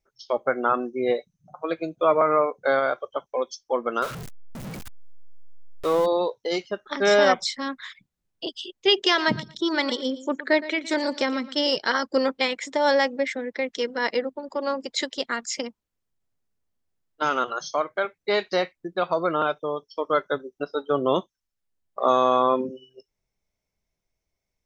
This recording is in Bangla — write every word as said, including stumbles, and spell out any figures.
শপের নাম দিয়ে, তাহলে কিন্তু আবার আহ, এতটা খরচ পড়বে না। তো এই ক্ষেত্রে আচ্ছা আপ- আচ্ছা, এক্ষেত্রে কি আমাকে কি মানে এই ফুড কার্টের জন্য কি আমাকে আহ কোনো ট্যাক্স দেওয়া লাগবে সরকারকে, বা এরকম কোনো কিছু কি আছে? না না না, সরকারকে ট্যাক্স দিতে হবে না এত ছোট একটা বিজনেসের জন্য। আম,